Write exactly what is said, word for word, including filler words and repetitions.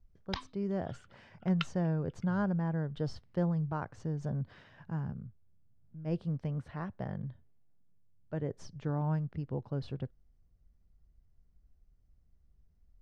let's do this. And so it's not a matter of just filling boxes and um, making things happen, but it's drawing people closer to